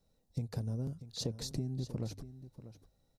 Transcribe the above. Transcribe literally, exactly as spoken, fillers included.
En Canadá se extiende por las